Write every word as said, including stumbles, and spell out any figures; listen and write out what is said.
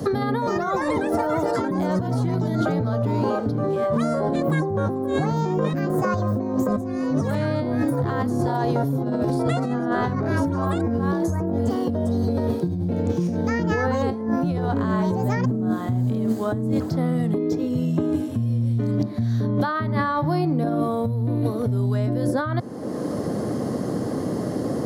Man alone with you, whenever you can dream a dream together. When I saw you first, the time was gone past me. When your eyes met mine, it was eternity. By now we know the wave is on it.